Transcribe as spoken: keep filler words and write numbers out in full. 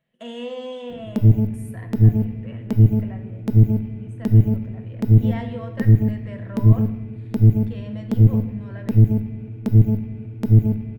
Exactamente, alguien que la vi, dice Alberto que la vi. Y hay otra de terror que me dijo, no la vi.